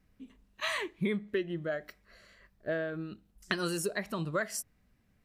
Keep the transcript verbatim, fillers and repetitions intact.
Geen piggyback. Um, en dan is ze zo echt aan het weg.